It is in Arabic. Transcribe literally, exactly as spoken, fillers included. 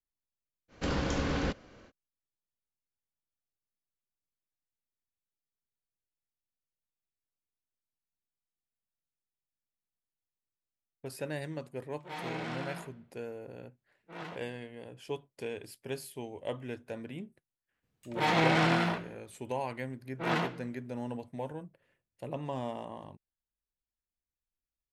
بس انا ياما جربت ان انا اخد آه، آه، شوت اسبريسو قبل التمرين، وجالي آه، صداع جامد جدا جدا جدا وانا بتمرن. فلما